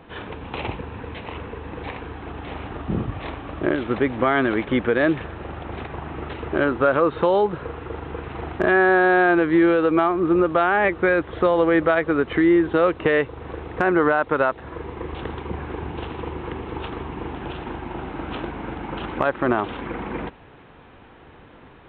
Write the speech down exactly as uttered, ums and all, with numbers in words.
There's the big barn that we keep it in. There's the household. And a view of the mountains in the back. That's all the way back to the trees. Okay, time to wrap it up. Bye for now.